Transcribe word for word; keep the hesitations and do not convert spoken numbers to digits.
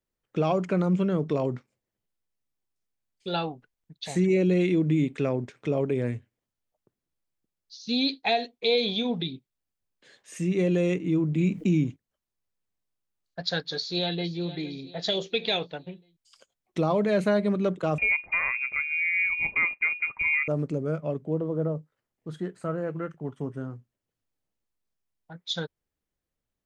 Cloud का नाम सुने हो? क्लाउड, क्लाउड, अच्छा C L A U D, cloud, cloud A I, C L A U D, C L A U D E. अच्छा अच्छा, C L A U D, अच्छा उस पे क्या होता है भाई? क्लाउड ऐसा है कि मतलब काफी मतलब है, और कोड वगैरह उसके सारे एक्यूरेट कोड्स होते हैं। अच्छा